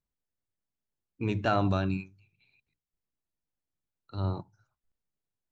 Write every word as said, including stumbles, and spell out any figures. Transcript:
नीता अंबानी। हाँ।